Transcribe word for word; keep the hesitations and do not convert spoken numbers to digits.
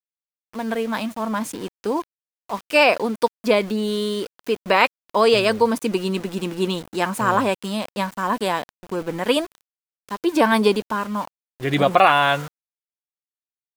menerima informasi itu, oke okay, untuk jadi feedback. Oh iya ya, gue mesti begini begini begini. Yang salah hmm. ya kayaknya, yang salah ya gue benerin. Tapi jangan jadi parno. Jadi baperan.